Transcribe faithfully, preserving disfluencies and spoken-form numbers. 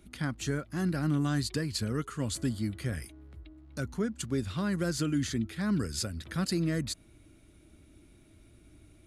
capture and analyse data across the U K. Equipped with high-resolution cameras and cutting-edge